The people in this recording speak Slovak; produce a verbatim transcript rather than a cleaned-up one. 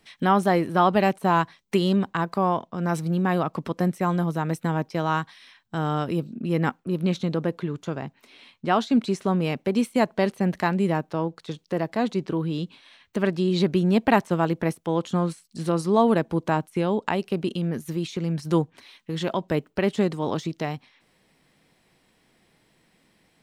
naozaj zaoberať sa tým, ako nás vnímajú ako potenciálneho zamestnávateľa, je, je, na, je v dnešnej dobe kľúčové. Ďalším číslom je päťdesiat percent kandidátov, teda každý druhý, tvrdí, že by nepracovali pre spoločnosť so zlou reputáciou, aj keby im zvýšili mzdu. Takže opäť, prečo je dôležité